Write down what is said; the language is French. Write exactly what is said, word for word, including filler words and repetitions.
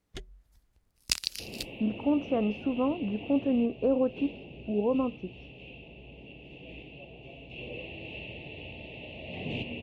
Ils contiennent souvent du contenu érotique ou romantique.